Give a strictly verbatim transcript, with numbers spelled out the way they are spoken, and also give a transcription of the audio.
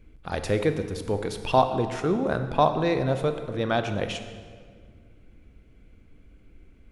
I take it that this book is partly true and partly an effort of the imagination.